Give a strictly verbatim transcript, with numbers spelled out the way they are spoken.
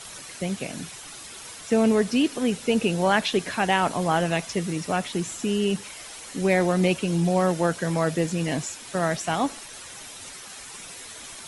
thinking. So when we're deeply thinking, we'll actually cut out a lot of activities. We'll actually see where we're making more work or more busyness for ourselves.